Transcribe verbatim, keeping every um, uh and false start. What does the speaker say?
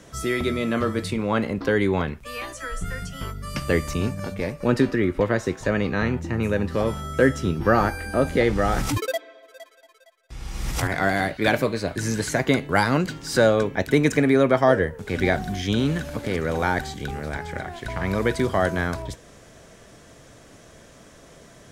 Siri, give me a number between one and thirty-one. The answer is thirteen. thirteen, okay. one, two, three, four, five, six, seven, eight, nine, ten, eleven, twelve, thirteen. Brock. Okay, Brock. Alright, alright, alright. We gotta focus up. This is the second round, so I think it's gonna be a little bit harder. Okay, we got Gene. Okay, relax, Gene. Relax, relax. You're trying a little bit too hard now. Just